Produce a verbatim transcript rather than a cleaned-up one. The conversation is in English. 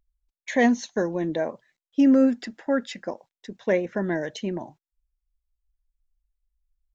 transfer window, he moved to Portugal to play for Marítimo.